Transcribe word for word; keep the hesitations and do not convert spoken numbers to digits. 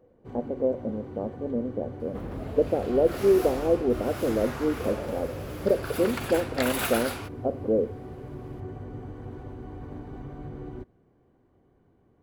ethical and responsible manufacturing. Get that luxury ride without the luxury price tag. Hit up quince.com slash upgrade.